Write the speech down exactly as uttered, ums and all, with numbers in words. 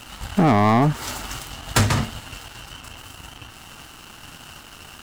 Aww.